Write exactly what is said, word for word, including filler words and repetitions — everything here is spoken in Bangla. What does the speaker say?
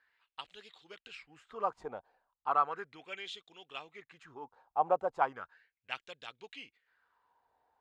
আপনাকে খুব একটা সুস্থ লাগছে না। আর আমাদের দোকানে এসে কোনো গ্রাহকের কিছু হোক আমরা তা চাই না। ডাক্তার ডাকবো কি?